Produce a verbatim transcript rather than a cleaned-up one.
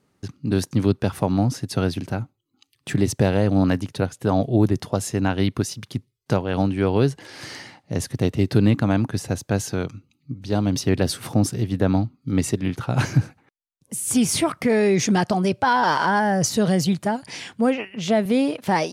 de ce niveau de performance et de ce résultat? Tu l'espérais? On a dit que c'était en haut des trois scénarios possibles qui t'auraient rendu heureuse. Est-ce que tu as été étonnée quand même que ça se passe bien, même s'il y a eu de la souffrance, évidemment, mais c'est de l'ultra? C'est sûr que je ne m'attendais pas à ce résultat. Moi, j'avais... Enfin,